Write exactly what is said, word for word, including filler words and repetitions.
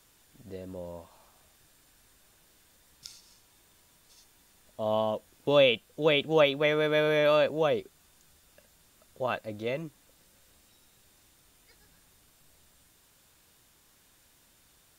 でも、Uh, wait, wait, wait, wait, wait, wait, wait, wait, wait. What, again?